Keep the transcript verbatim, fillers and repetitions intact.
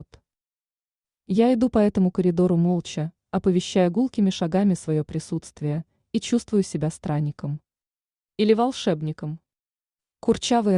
Я иду по этому коридору молча, оповещая гулкими шагами свое присутствие, и чувствую себя странником. Или волшебником. Курчавые